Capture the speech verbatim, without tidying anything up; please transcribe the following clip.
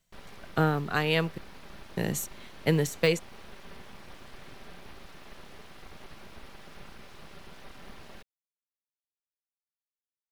Um, I am this in the space.